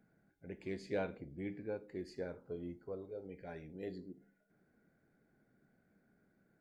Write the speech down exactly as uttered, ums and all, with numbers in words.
అంటే కేసీఆర్కి బీట్గా, కేసీఆర్తో ఈక్వల్గా మీకు ఆ ఇమేజ్